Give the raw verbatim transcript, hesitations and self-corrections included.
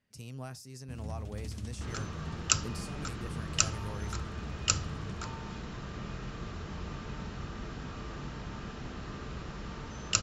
team last season in a lot of ways, and this year in so many different categories.